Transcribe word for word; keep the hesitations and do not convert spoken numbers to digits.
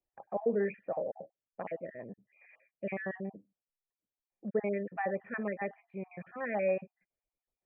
older soul by then. And when by the time I got to junior high,